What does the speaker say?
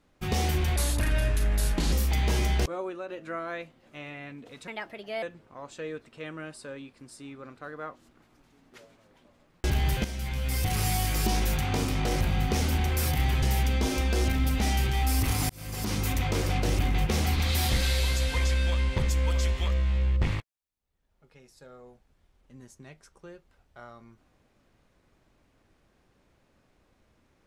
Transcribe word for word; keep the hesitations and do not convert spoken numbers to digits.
Well, we let it dry and it turned out pretty good. I'll show you with the camera so you can see what I'm talking about. Okay, so in this next clip, um,